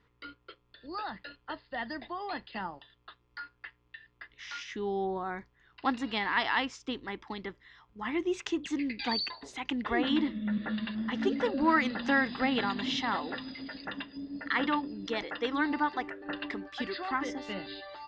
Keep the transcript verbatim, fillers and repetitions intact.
Look, a feather boa kelp. Sure. Once again, I, I state my point of, why are these kids in, like, second grade? I think they were in third grade on the show. I don't get it. They learned about, like, computer processing.